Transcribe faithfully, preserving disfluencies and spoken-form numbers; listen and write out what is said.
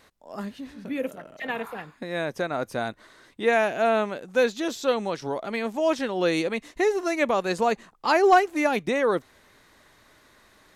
Beautiful. ten out of ten. Yeah, ten out of ten. Yeah, um, there's just so much wrong. I mean, unfortunately, I mean, here's the thing about this. Like, I like the idea of